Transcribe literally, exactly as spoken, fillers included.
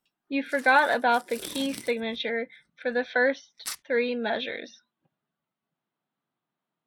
You forgot about the key signature for the first three measures.